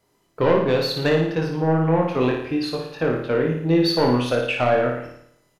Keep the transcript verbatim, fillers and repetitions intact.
Gorges named his more northerly piece of territory New Somersetshire.